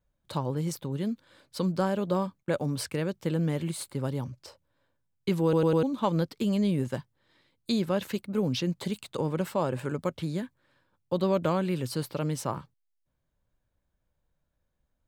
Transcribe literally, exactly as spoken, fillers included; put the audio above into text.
fortale historien, som der og da ble omskrevet til en mer lystig variant. I vår åren havnet ingen i juve. Ivar fikk broren sin trygt over det farefulle partiet, og det var da lillesøstera mi sa: